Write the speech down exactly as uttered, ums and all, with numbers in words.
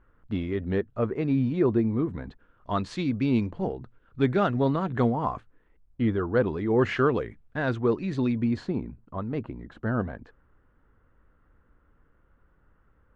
D. Admit of any yielding movement. On C being pulled, the gun will not go off, either readily or surely, as will easily be seen on making experiment.